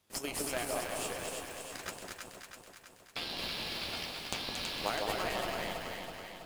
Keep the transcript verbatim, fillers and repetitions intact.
Fleet fast shit. Why are they